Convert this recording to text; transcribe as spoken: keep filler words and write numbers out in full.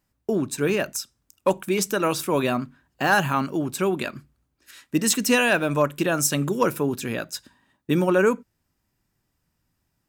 otrohet. Och vi ställer oss frågan, är han otrogen? Vi diskuterar även vart gränsen går för otrohet. Vi målar upp